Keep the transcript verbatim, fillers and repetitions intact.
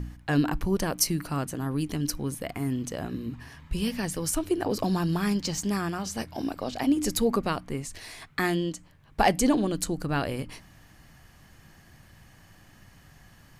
Um, I pulled out two cards and I read them towards the end. Um, but yeah, guys, there was something that was on my mind just now. And I was like, oh my gosh, I need to talk about this. And but I didn't want to talk about it.